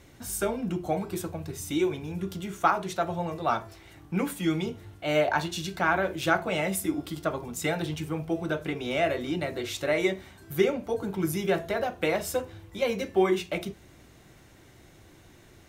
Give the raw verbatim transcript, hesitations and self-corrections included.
do como que isso aconteceu e nem do que de fato estava rolando lá. No filme, é, a gente de cara já conhece o que estava acontecendo, a gente vê um pouco da premiere ali, né, da estreia, vê um pouco inclusive até da peça, e aí depois é que